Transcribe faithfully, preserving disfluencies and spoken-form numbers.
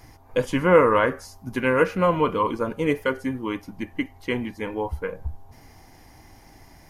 Echeverria writes, the generational model is an ineffective way to depict changes in warfare.